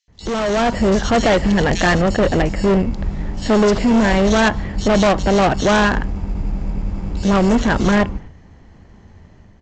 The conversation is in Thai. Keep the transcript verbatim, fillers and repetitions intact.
เราว่าเธอเข้าใจสถานการณ์ว่าเกิดอะไรขึ้นเธอรู้ใช่ไหมว่าเราบอกตลอดว่าเราไม่สามารถ